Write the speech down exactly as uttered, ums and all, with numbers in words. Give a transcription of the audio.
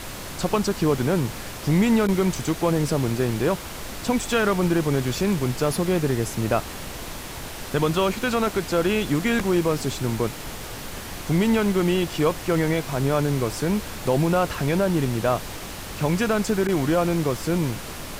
첫 번째 키워드는 국민연금 주주권 행사 문제인데요. 청취자 여러분들이 보내주신 문자 소개해드리겠습니다. 네, 먼저 휴대전화 끝자리 육일구이 번 쓰시는 분. 국민연금이 기업 경영에 관여하는 것은 너무나 당연한 일입니다. 경제단체들이 우려하는 것은